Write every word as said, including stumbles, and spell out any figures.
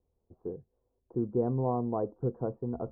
to Gamelan-like percussion